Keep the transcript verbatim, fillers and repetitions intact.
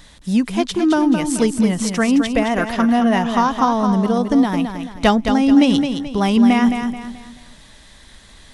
You catch pneumonia sleeping in a strange bed or coming out of that hot hall in the middle of the night, don't blame me, blame Matthew.